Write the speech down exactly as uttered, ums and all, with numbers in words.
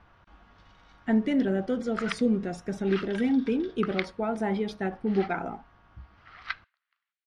Entendre de tots els assumptes que se li presentin i per als quals hagi estat convocada.